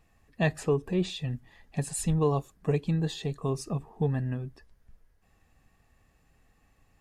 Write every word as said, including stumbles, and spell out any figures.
Exaltation as a symbol of breaking the shackles of womanhood.